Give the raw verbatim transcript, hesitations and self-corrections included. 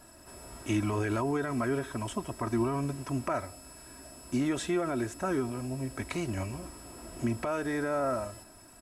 Y los de la U eran mayores que nosotros, particularmente un par. Y ellos iban al estadio, éramos muy pequeños, ¿no? Mi padre era